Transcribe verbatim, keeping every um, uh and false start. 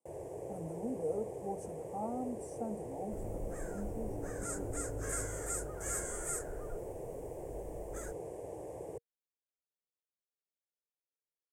and the widow was an armed sentinel at the central